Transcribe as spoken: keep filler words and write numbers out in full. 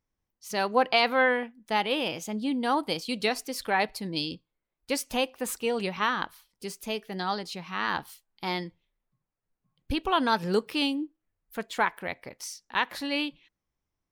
So whatever that is, and you know this, you just described to me, just take the skill you have, just take the knowledge you have. And people are not looking for track records. Actually,